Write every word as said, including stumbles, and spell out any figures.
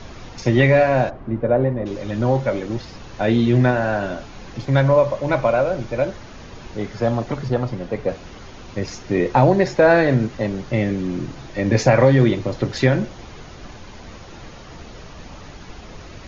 Se llega literal en el, en el nuevo cablebús. Hay una, es una nueva, una parada literal, eh, que se llama, creo que se llama Cineteca. Este, aún está en, en, en, en desarrollo y en construcción.